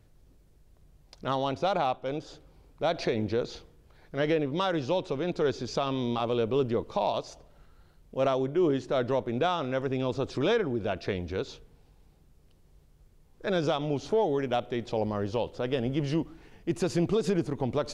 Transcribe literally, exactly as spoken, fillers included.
Now, once that happens, that changes. And again, if my results of interest is some availability or cost, what I would do is start dropping down, and everything else that's related with that changes. And as that moves forward, it updates all of my results. Again, it gives you, it's a simplicity through complexity.